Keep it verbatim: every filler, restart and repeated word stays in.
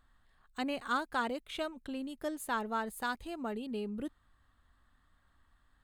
અને આ કાર્યક્ષમ ક્લિનિકલ સારવાર સાથે મળીને મૃત્યુ